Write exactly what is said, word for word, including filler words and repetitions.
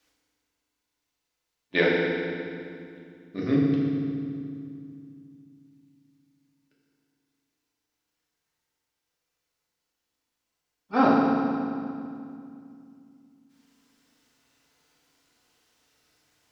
Yeah. Mm-hmm. Oh.